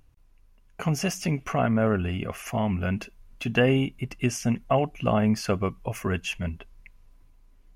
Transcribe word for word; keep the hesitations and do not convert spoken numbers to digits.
Consisting primarily of farmland, today it is an outlying suburb of Richmond.